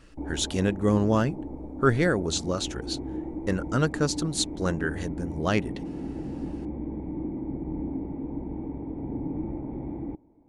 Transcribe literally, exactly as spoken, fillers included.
Her skin had grown white, her hair was lustrous, an unaccustomed splendor had been lighted.